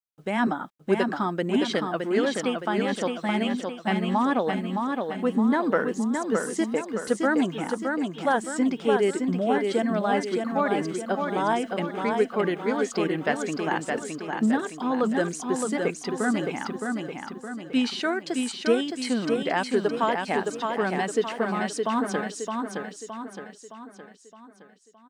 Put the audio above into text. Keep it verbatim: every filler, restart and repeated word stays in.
Bama, with a combination of real estate financial planning and modeling, with numbers specific to Birmingham, plus syndicated, more generalized recordings of live and pre-recorded real estate investing classes, not all of them specific to Birmingham. Be sure to stay tuned after the podcast for a message from our sponsors.